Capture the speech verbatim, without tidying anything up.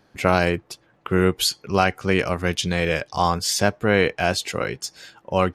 dendrite groups likely originated on separate asteroids or